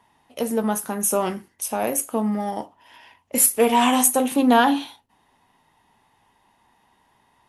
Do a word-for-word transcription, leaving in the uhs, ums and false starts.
es lo más cansón, ¿sabes? Como esperar hasta el final.